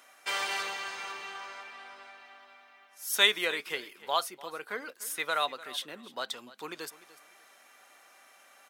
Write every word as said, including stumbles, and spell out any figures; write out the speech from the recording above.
செய்தி அறிக்கை வாசிப்பவர்கள் சிவராமகிருஷ்ணன் மற்றும் புனித